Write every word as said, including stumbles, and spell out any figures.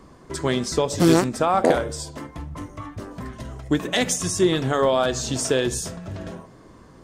between sausages and tacos. With ecstasy in her eyes, she says,